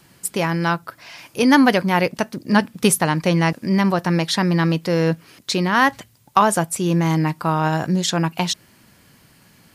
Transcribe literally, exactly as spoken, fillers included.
Krisztiánnak. Én nem vagyok nyári, tehát nagy tisztelem tényleg, nem voltam még semmin, amit ő csinált. Az a címe ennek a műsornak, est